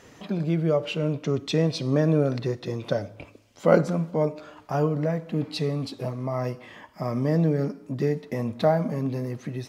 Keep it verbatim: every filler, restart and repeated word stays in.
It will give you option to change manual date in time. For example, I would like to change uh, my uh, manual date and time, and then if it is